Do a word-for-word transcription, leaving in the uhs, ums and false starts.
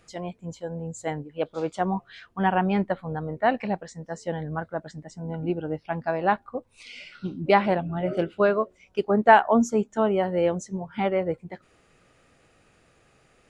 y extinción de incendios, y aprovechamos una herramienta fundamental que es la presentación, en el marco de la presentación de un libro de Franca Velasco, Viaje de las Mujeres del Fuego, que cuenta once historias de once mujeres de distintas